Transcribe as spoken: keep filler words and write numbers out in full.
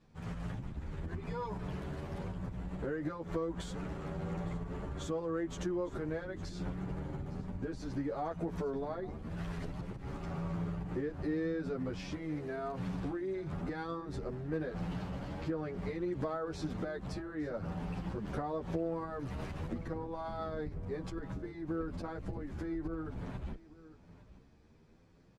There you go. There you go, folks. Solar H two O Kinetics. This is the Aquifer Light. It is a machine now. Three gallons a minute, killing any viruses, bacteria, from coliform, E. coli, enteric fever, typhoid fever,